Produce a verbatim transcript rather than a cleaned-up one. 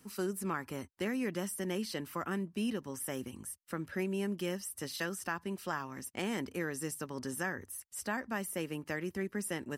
Foods Market. They're your destination for unbeatable savings. From premium gifts to show-stopping flowers and irresistible desserts. Start by saving thirty-three percent with